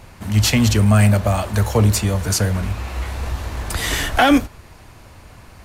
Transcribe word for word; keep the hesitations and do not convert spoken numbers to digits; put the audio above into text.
you changed your mind about the quality of the ceremony? Um.